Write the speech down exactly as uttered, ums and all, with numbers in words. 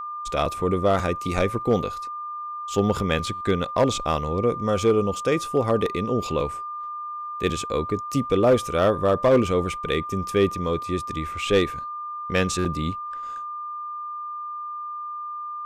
staat voor de waarheid die hij verkondigt. Sommige mensen kunnen alles aanhoren, maar zullen nog steeds volharden in ongeloof. Dit is ook het type luisteraar waar Paulus over spreekt in twee Timotheüs drie vers zeven. Mensen die,